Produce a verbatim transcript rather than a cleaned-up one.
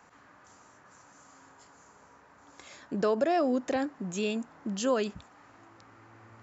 доброе утро день джой